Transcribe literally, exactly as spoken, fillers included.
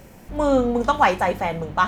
มึงมึงต้องไว้ใจแฟนมึงปะ